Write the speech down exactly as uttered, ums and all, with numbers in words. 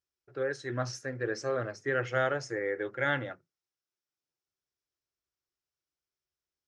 Todo eso y más está interesado en las tierras raras de, de Ucrania.